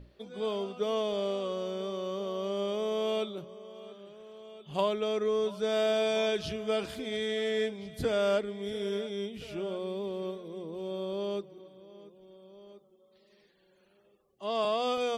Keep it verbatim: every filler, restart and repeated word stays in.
گودال حالا روزش وخیم تر می شد.